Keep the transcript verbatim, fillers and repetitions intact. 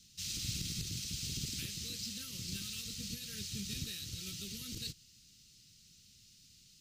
I have to let you know, not all the competitors can do that. And of the ones that